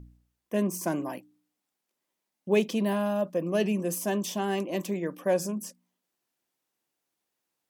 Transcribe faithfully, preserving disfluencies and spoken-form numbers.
than sunlight. Waking up and letting the sunshine enter your presence